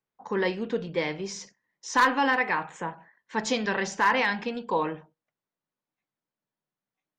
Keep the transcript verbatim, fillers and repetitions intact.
Con l'aiuto di Davis, salva la ragazza, facendo arrestare anche Nicole.